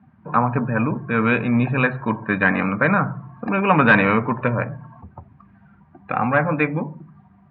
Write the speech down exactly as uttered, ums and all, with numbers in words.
আমাকে ভ্যালু এভাবে ইনিশিয়ালাইজ করতে জানি আমরা, তাই না? এগুলো আমরা জানি এভাবে করতে হয়। তো আমরা এখন দেখব